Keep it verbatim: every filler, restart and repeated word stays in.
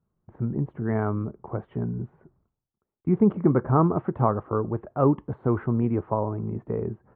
some Instagram questions. Do you think you can become a photographer without a social media following these days?